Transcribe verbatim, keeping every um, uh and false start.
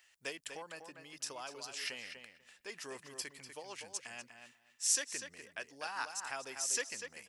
They tormented me till I was ashamed. They drove me to convulsions and sickened me. At last, how they sickened me.